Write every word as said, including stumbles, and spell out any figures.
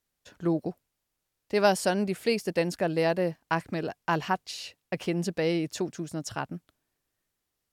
logo. Det var sådan, de fleste danskere lærte Ahmed Al-Haj at kende tilbage i to tusind og tretten.